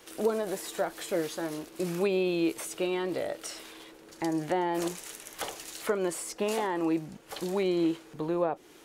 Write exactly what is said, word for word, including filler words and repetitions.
one of the structures, and we scanned it, and then from the scan we we blew up